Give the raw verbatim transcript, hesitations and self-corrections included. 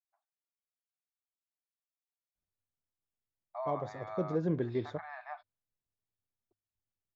اه اه بس هي اعتقد لازم بالليل، صح؟ سكنها ليها.